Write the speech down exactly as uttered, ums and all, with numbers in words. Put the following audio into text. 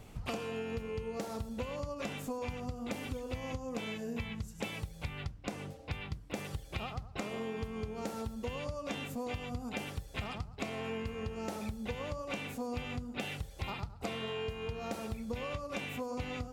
Oh, I'm bowling for Dolores. Uh-oh, I'm bowling for. Uh-oh, I'm bowling for. Uh-oh, I'm bowling for.